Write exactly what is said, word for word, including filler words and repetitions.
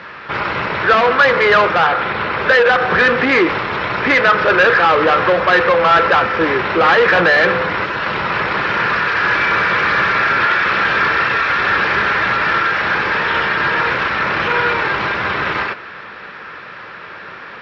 เราไม่มีโอกาสได้รับพื้นที่ที่นำเสนอข่าวอย่างตรงไปตรงมาจากสื่อหลายแขนง